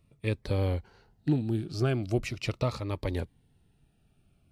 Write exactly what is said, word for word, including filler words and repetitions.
Это, ну, мы знаем, в общих чертах она понятна.